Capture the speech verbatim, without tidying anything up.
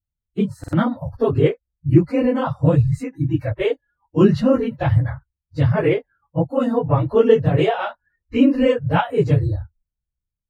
ᱤᱧ ᱥᱟᱱᱟᱢ ᱚᱠᱛᱚ ᱜᱮ ᱤᱭᱩᱠᱮ ᱨᱮᱱᱟᱜ ᱦᱚᱭ ᱦᱤᱸᱥᱤᱫ ᱤᱫᱤ ᱠᱟᱛᱮ ᱩᱞᱡᱷᱟᱹᱣ ᱨᱤᱧ ᱛᱟᱦᱮᱱᱟ, ᱡᱟᱦᱟᱸᱨᱮ ᱚᱠᱚᱭ ᱦᱚᱸ ᱵᱟᱝᱠᱚ ᱞᱟᱹᱭ ᱫᱟᱲᱮᱭᱟᱜᱼᱟ ᱛᱤᱱᱨᱮ ᱫᱟᱜ ᱮ ᱡᱟᱹᱲᱤᱭᱟ ᱾